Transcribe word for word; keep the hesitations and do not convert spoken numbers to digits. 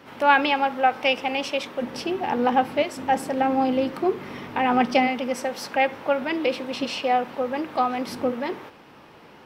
তো আমি আমার ব্লগটা এখানেই শেষ করছি। আল্লাহ হাফেজ, আসসালামু আলাইকুম। আর আমার চ্যানেলটিকে সাবস্ক্রাইব করবেন, বেশি বেশি শেয়ার করবেন, কমেন্টস করবেন।